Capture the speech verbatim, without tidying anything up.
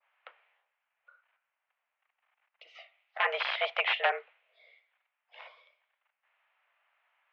Das fand ich richtig schlimm.